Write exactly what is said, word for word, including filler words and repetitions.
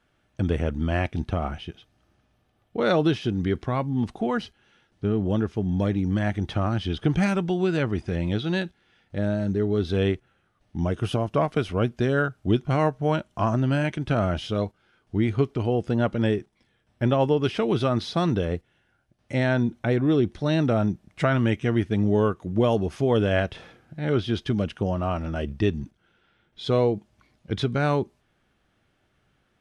and they had Macintoshes. Well, this shouldn't be a problem, of course. The wonderful, mighty Macintosh is compatible with everything, isn't it? And there was a Microsoft Office right there with PowerPoint on the Macintosh. So we hooked the whole thing up. And, it, and although the show was on Sunday, and I had really planned on trying to make everything work well before that, it was just too much going on, and I didn't. So it's about